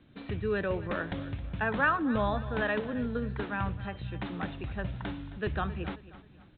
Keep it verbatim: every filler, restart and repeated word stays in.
to do it over a round mold so that I wouldn't lose the round texture too much because the gum paste